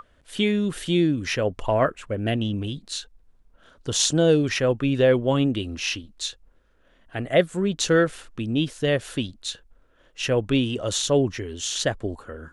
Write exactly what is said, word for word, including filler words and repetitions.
Few, few shall part where many meet. The snow shall be their winding sheet, and every turf beneath their feet shall be a soldier's sepulchre.